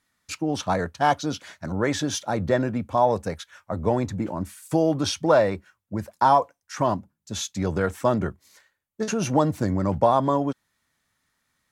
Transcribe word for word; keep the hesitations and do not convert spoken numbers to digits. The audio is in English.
schools, higher taxes, and racist identity politics are going to be on full display without Trump to steal their thunder. This was one thing when Obama was